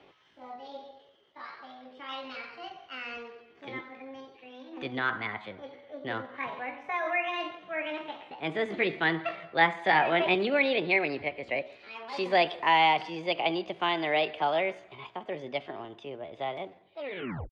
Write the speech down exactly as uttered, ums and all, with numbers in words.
So they thought they would try to match it and came up with a mint green. Did not match it. It, it no. didn't quite work. So we're gonna we're gonna fix it. And so this is pretty fun. Last uh, when and you weren't even here when you picked this, right? I wasn't. She's like, uh, she's like, I need to find the right colors, and I thought there was a different one too. But is that it?